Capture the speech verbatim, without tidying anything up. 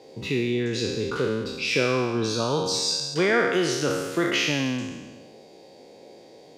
In two years if they couldn't show results? Where is the friction